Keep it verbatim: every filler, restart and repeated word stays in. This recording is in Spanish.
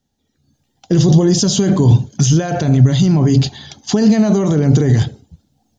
El futbolista sueco Zlatan Ibrahimović fue el ganador de la entrega.